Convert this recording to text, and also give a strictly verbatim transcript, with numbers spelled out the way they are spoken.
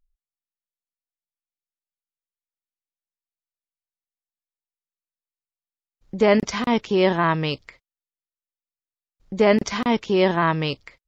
Dentalkeramik, Dentalkeramik.